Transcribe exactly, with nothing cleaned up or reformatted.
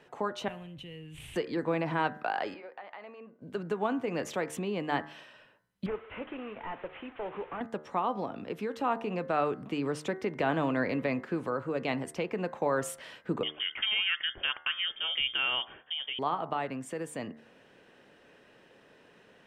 court challenges that you're going to have. Uh, you, and I mean, the, the one thing that strikes me in that, you're picking at the people who aren't the problem. If you're talking about the restricted gun owner in Vancouver, who again has taken the course, who goes law-abiding citizen,